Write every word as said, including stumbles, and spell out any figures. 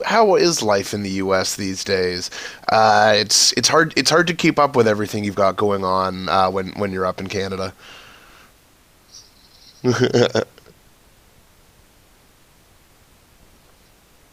How is life in the U S these days? Uh, it's it's hard it's hard to keep up with everything you've got going on uh, when when you're up in Canada.